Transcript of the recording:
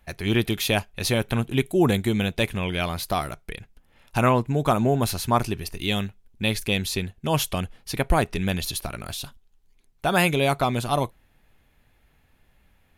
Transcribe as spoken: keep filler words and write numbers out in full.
näitä yrityksiä ja sijoittanut yli kuusikymmentä teknologia-alan startuppiin. Hän on ollut mukana muun muassa Smartly piste ion, Next Gamesin, Noston sekä Brightin menestystarinoissa. Tämä henkilö jakaa myös arvo...